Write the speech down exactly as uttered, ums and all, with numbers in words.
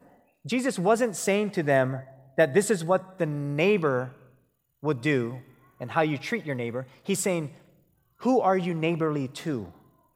Jesus wasn't saying to them that this is what the neighbor would do and how you treat your neighbor. He's saying, who are you neighborly to?